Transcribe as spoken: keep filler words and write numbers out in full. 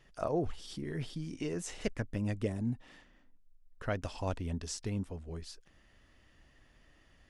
"Oh, here he is hiccuping again," cried the haughty and disdainful voice.